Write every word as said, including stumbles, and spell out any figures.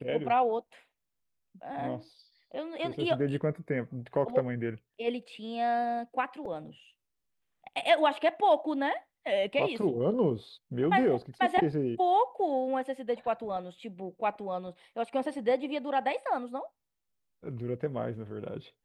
Sério? comprar outro. É, Nossa. eu, eu, Esse e eu- dele de quanto tempo? Qual que é o tamanho dele? ele tinha quatro anos. É, Eu acho que é pouco, né? É, que é isso? Quatro anos? Meu Mas, Deus, o que que você mas é fez aí? pouco um S S D de quatro anos. Tipo, quatro anos. Eu acho que um S S D devia durar dez anos, não? Dura até mais, na verdade.